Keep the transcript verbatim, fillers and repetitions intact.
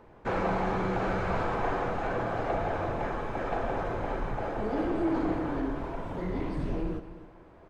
Ladies and gentlemen, the next train